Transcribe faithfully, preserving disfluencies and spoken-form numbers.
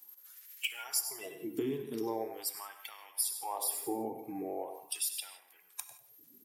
Trust me, being alone with my thoughts was far more disturbing.